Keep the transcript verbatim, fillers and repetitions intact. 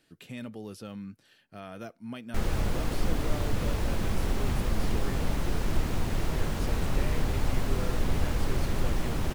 cannibalism. Uh, that might not have come up so well, but that is a really fun story. So today, if you were in the United States,